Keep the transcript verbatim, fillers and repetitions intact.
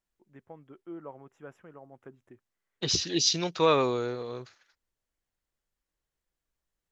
dépendre de eux, leur motivation et leur mentalité. Et, si, et sinon, toi, euh,